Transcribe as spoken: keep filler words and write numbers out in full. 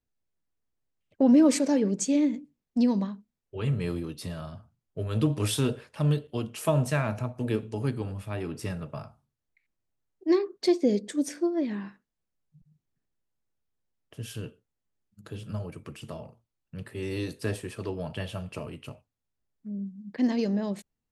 我没有收到邮件，你有吗？我也没有邮件啊，我们都不是他们，我放假他不给不会给我们发邮件的吧？那这得注册呀。这是，可是那我就不知道了。你可以在学校的网站上找一找。嗯，看他有没有